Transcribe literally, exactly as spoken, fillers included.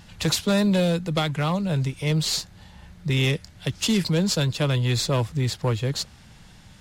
To explain uh, the background and the aims, the achievements and challenges of these projects,